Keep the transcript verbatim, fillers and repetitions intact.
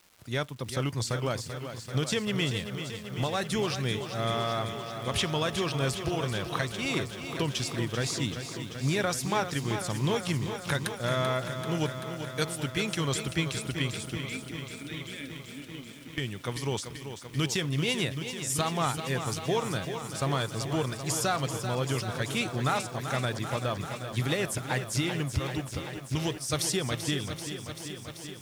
Я тут абсолютно согласен. Но тем не менее, молодежный, э, вообще молодежная сборная в хоккее, в том числе и в России, не рассматривается многими как, э, ну вот, это ступеньки у нас, ступеньки, ступеньки, ступеньки. Ко взрослым. Но тем не менее, сама эта сборная, сама эта сборная и сам этот молодежный хоккей у нас, а в Канаде и подавно, является отдельным продуктом. Ну вот совсем отдельным.